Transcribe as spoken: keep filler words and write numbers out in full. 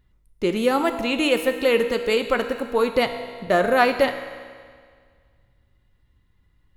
தெரியாம three D எஃபெக்ட்ல எடுத்த பேய் படத்துக்கு போயிட்டேன். டர் ஆயிட்டேன்.